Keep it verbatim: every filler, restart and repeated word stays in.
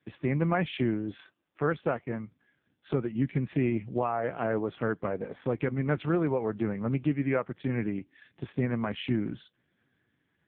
stand in my shoes for a second so that you can see why I was hurt by this. Like, I mean, that's really what we're doing. Let me give you the opportunity to stand in my shoes.